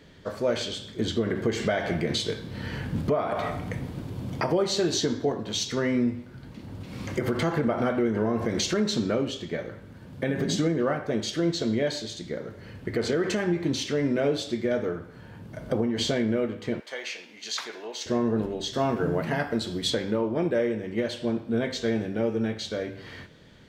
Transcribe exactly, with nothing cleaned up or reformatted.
Our flesh is, is going to push back against it. But I've always said it's important to string, if we're talking about not doing the wrong thing, string some no's together. And if it's doing the right thing, string some yeses together. Because every time you can string no's together, when you're saying no to temptation, you just get a little stronger and a little stronger. And what happens is we say no one day and then yes one the next day and then no the next day.